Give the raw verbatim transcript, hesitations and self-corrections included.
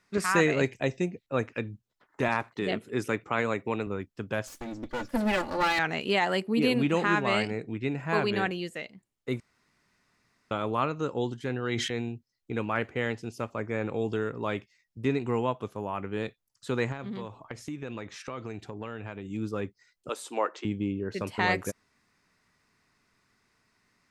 just say it. like I think like adaptive yep. is like probably like one of the like the best things because because we don't rely on it. Yeah, like we yeah, didn't we don't have rely it, on it. We didn't have but we know it. how to use it. A lot of the older generation, you know, my parents and stuff like that and older, like didn't grow up with a lot of it. So they have, mm-hmm. uh, I see them like struggling to learn how to use like a smart T V or the something text. like that.